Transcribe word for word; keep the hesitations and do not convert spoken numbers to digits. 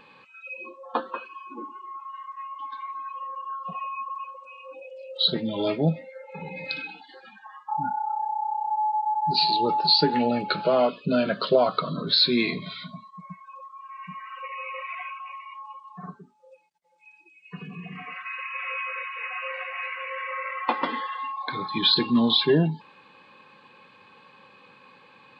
Signal level. This is with the signal link about nine o'clock on receive. Got a few signals here.